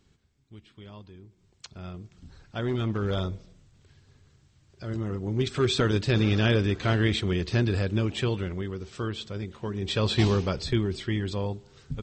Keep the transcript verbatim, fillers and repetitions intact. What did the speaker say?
which we all do. Um, I remember uh, I remember when we first started attending United, the congregation we attended had no children. We were the first. I think Courtney and Chelsea were about two or three years old.